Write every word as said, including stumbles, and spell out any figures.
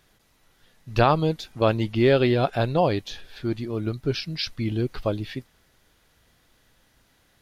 Damit war Nigeria erneut für die Olympischen Spiele qualifiziert.